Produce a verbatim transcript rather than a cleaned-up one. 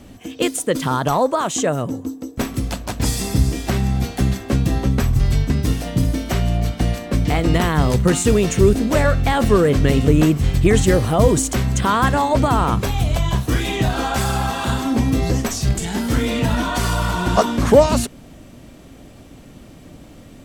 It's the Todd Albaugh Show. And now, pursuing truth wherever it may lead, here's your host, Todd Albaugh. Across